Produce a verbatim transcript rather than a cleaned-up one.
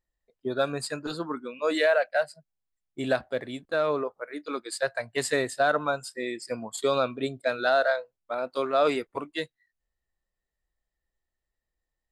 Yo también siento eso porque uno llega a la casa y las perritas o los perritos, lo que sea, están que se desarman, se, se emocionan, brincan, ladran, van a todos lados y es porque